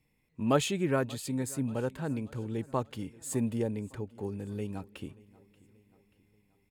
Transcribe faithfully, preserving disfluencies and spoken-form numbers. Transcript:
ꯃꯁꯤꯒꯤ ꯔꯥꯖ꯭ꯌꯁꯤꯡ ꯑꯁꯤ ꯃꯔꯥꯊꯥ ꯅꯤꯡꯊꯧ ꯂꯩꯄꯥꯛꯀꯤ ꯁꯤꯟꯙꯤꯌꯥ ꯅꯤꯡꯊꯧꯀꯣꯜꯅ ꯂꯩꯉꯥꯛꯈꯤ꯫